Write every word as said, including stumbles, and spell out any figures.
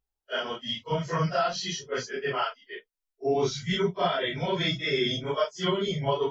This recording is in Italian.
eh, di confrontarsi su queste tematiche o sviluppare nuove idee e innovazioni in modo